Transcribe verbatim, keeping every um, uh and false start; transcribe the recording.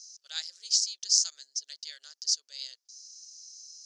But I have received a summons, and I dare not disobey it.